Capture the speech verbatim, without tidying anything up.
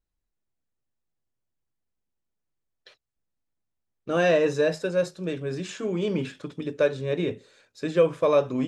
Não é exército, exército mesmo. Existe o I M E, Instituto Militar de Engenharia. Você já ouviu falar do